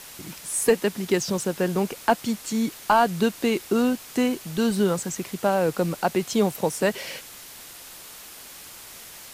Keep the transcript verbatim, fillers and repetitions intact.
Cette application s'appelle donc Appetit, A deux P E T deux E. Ça ne s'écrit pas comme appétit en français.